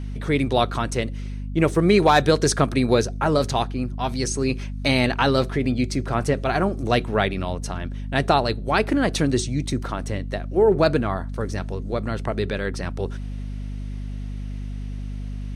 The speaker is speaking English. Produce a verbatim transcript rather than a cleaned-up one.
creating blog content. You know, for me, why I built this company was I love talking, obviously, and I love creating YouTube content, but I don't like writing all the time. And I thought, like, why couldn't I turn this YouTube content that, or a webinar, for example, webinar is probably a better example,